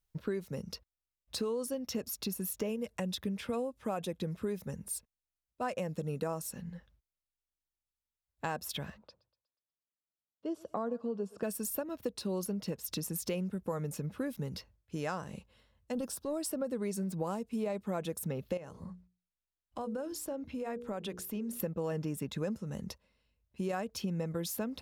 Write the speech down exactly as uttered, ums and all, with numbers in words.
Improvement. Tools and Tips to Sustain and Control Project Improvements by Anthony Dawson. Abstract. This article discusses some of the tools and tips to sustain performance improvement, P I, and explores some of the reasons why P I projects may fail. Although some P I projects seem simple and easy to implement, P I team members sometimes